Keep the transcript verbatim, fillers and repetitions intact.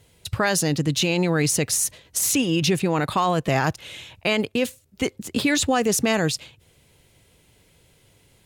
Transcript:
present at the January sixth siege, if you want to call it that. And if the, here's why this matters.